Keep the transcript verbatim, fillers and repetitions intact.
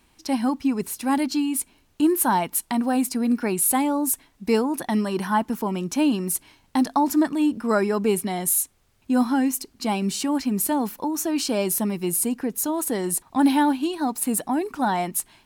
to help you with strategies, insights, and ways to increase sales, build and lead high-performing teams, and ultimately grow your business. Your host, James Short himself, also shares some of his secret sauces on how he helps his own clients